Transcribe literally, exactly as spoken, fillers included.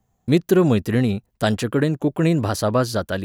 मित्र मैत्रिणी, तांचेकडेन कोंकणीन भासाभास जाताली.